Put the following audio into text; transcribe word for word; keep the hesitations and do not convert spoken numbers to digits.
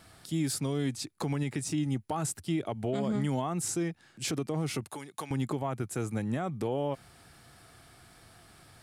які існують комунікаційні пастки або uh-huh. нюанси щодо того, щоб комунікувати це знання до